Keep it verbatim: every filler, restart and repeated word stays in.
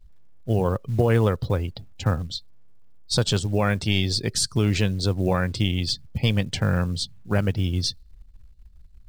or boilerplate terms, such as warranties, exclusions of warranties, payment terms, remedies.